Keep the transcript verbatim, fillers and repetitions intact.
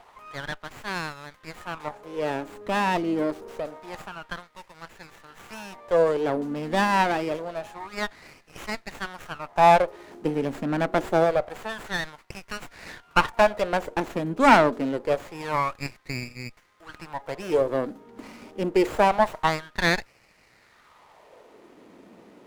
¿Qué habrá pasado? Empiezan los días cálidos, se empieza a notar un poco más el solcito, la humedad, hay alguna lluvia y ya empezamos a notar desde la semana pasada la presencia de mosquitos bastante más acentuado que en lo que ha sido este último periodo. Empezamos a entrar